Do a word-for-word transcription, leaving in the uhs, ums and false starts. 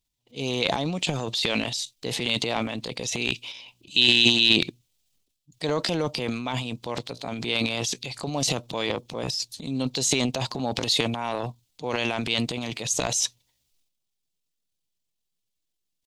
Eh, hay muchas opciones, definitivamente que sí. Y creo que lo que más importa también es, es como ese apoyo, pues, y no te sientas como presionado por el ambiente en el que estás.